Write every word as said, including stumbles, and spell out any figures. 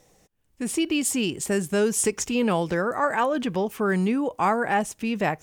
The C D C says those sixty and older are eligible for a new R S V vaccine